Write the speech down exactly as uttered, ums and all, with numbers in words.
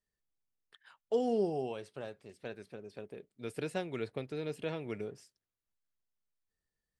Oh, espérate, espérate, espérate, espérate. Los tres ángulos, ¿cuántos son los tres ángulos?